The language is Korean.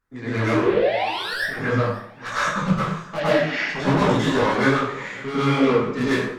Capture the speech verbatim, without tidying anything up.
그래서 그래서 아니 정말 웃기죠. 그래서 그 이제